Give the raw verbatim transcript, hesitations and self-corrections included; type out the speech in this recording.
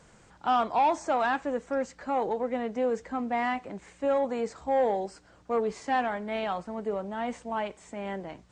Um, also, after the first coat, what we're going to do is come back and fill these holes where we set our nails, and we'll do a nice light sanding.